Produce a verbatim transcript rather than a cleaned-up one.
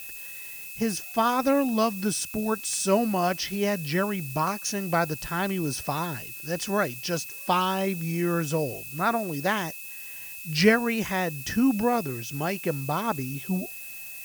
His father loved the sport so much, he had Jerry boxing by the time he was five. That's right, just five years old. Not only that, Jerry had two brothers, Mike and Bobby, who